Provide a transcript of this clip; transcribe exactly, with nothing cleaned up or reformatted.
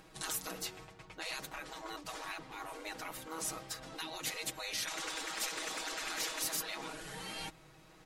Достать. Но я отпрыгнул на добрые пару метров назад. На очередь по еще одному противнику, находящемуся слева.